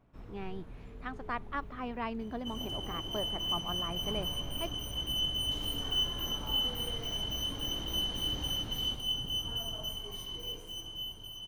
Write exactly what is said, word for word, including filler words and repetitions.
ไงทางสตาร์ทอัพไทยรายหนึ่งเขาเลยมองเห็นโอกาสเปิดแพลตฟอร์มออนไลน์ซะเลยให้